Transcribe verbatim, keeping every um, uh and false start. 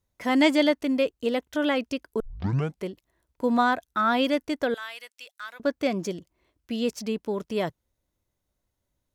ഘനജലത്തിന്റെ electrolytic ഉത്പാദനത്തിൽ Kumar ആയിരത്തിതൊള്ളായിരത്തിഅറുപത്തിഅഞ്ചിൽ PhD പൂർത്തിയാക്കി.